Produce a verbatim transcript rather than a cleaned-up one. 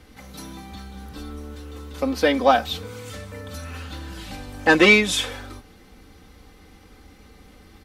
from the same glass. And these